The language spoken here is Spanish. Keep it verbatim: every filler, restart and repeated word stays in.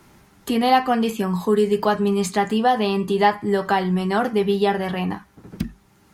Tiene la condición jurídico-administrativa de entidad local menor de Villar de Rena.